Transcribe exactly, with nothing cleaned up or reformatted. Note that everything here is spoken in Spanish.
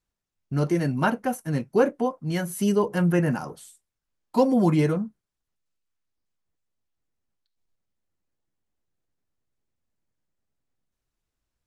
No tienen marcas en el cuerpo ni han sido envenenados. ¿Cómo murieron?